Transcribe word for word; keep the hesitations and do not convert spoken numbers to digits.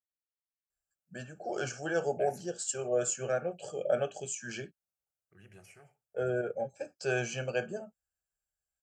Mais du coup, heu, je voulais Vas-y. rebondir sur, heu, sur un autre un autre sujet. Oui, bien sûr. Heu, en fait, heu, j'aimerais bien